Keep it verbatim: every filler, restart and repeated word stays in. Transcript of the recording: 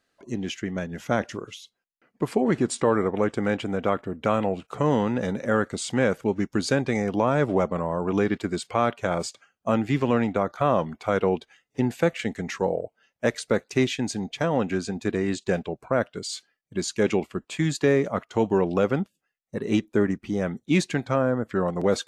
industry manufacturers. Before we get started, I would like to mention that Doctor Donald Cohn and Erica Smith will be presenting a live webinar related to this podcast on viva learning dot com titled Infection Control, Expectations and Challenges in Today's Dental Practice. It is scheduled for Tuesday, October eleventh at eight thirty p m Eastern Time if you're on the West